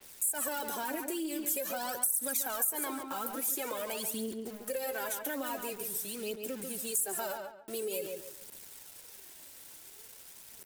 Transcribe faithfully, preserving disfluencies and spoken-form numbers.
सः भारतीयेभ्यः स्वशासनम् आगृह्यमाणैः उग्रराष्ट्रवादिभिः नेतृभिः सह मिमेल।